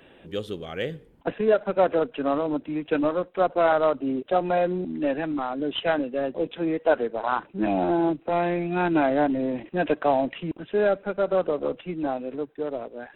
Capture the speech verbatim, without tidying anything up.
ပြောဆိုပါတယ်အစိုးရဘက်ကတော့ကျွန်တော်တို့မသိဘူးကျွန်တော်တို့တပ်ကတော့ဒီကျောင်းမဲနယ်ထဲမှာလှုပ်ရှားနေတဲ့အုပ်ချုပ်ရေးတပ်တွေပါအဲပိုင်းငါးနာရီကနေညတကောင်အထိအစိုးရဘက်ကတော့တော်တော်ထိနာတယ်လို့ပြောတာပဲ